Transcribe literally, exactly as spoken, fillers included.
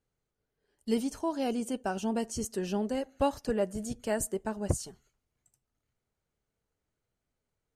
Les vitraux réalisés par Jean-Baptiste Jandet portent la dédicace des paroissiens.